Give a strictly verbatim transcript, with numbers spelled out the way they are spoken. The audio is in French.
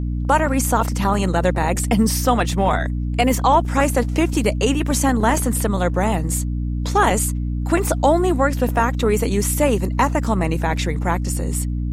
buttery soft Italian leather bags, and so much more. And is all priced at fifty to eighty percent less than similar brands. Plus, Quince only works with factories that use safe and ethical manufacturing practices.